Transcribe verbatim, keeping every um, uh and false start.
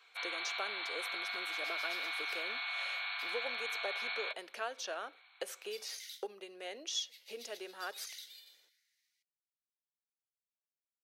der ganz spannend ist, da muss man sich aber reinentwickeln. Worum geht es bei People and Culture? Es geht um den Mensch hinter dem Hartz